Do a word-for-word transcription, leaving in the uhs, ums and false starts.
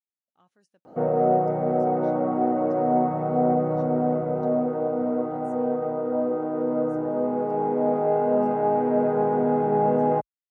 offers the